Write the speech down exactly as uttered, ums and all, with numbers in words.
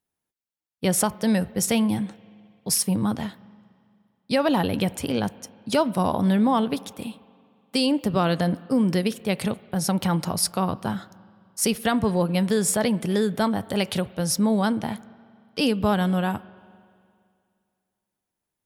Jag satte mig upp i sängen och svimmade. Jag vill här lägga till att jag var normalviktig. Det är inte bara den underviktiga kroppen som kan ta skada. Siffran på vågen visar inte lidandet eller kroppens mående. Det är bara några